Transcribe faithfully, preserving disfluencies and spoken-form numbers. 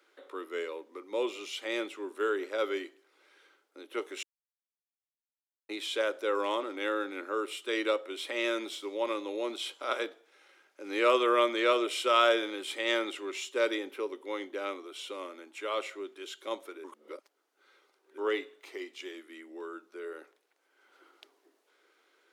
prevailed. But Moses' hands were very heavy, and they took a he sat thereon, and Aaron and Hur stayed up his hands, the one on the one side and the other on the other side, and his hands were steady until the going down of the sun. And Joshua discomfited. Great K J V word there.